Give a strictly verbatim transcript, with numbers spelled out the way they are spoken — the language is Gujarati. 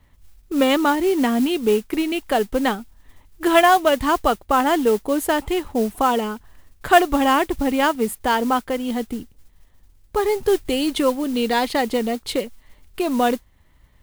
મેં મારી નાની બેકરીની કલ્પના ઘણા બધા પગપાળા લોકો સાથે હૂંફાળા, ખળભળાટભર્યા વિસ્તારમાં કરી હતી, પરંતુ તે જોવું નિરાશાજનક છે કે મળ